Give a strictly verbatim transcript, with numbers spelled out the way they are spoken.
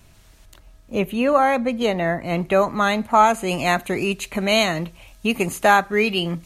If you are a beginner and don't mind pausing after each command, you can stop reading